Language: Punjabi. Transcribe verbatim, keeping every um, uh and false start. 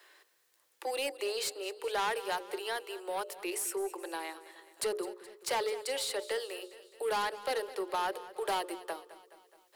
ਪੂਰੇ ਦੇਸ਼ ਨੇ ਪੁਲਾੜ ਯਾਤਰੀਆਂ ਦੀ ਮੌਤ 'ਤੇ ਸੋਗ ਮਨਾਇਆ ਜਦੋਂ ਚੈਲੰਜਰ ਸ਼ਟਲ ਨੇ ਉਡਾਨ ਭਰਨ ਤੋਂ ਬਾਅਦ ਉਡਾ ਦਿੱਤਾ।